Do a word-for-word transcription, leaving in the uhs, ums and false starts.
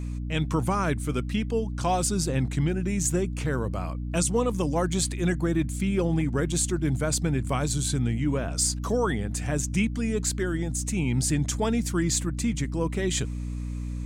and provide for the people, causes, and communities they care about. As one of the largest integrated fee-only registered investment advisors in the U S, Corient has deeply experienced teams in twenty-three strategic locations.